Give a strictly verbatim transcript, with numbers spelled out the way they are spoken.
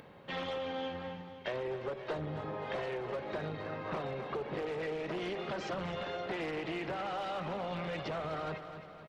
ऐ वतन ऐ वतन हमको तेरी कसम, तेरी राहों में जान